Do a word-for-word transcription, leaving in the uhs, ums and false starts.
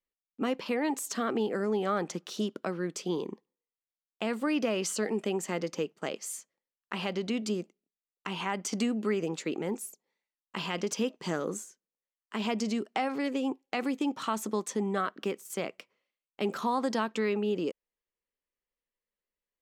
My parents taught me early on to keep a routine. Every day, certain things had to take place. I had to do de- I had to do breathing treatments. I had to take pills. I had to do everything, everything possible to not get sick and call the doctor immediately.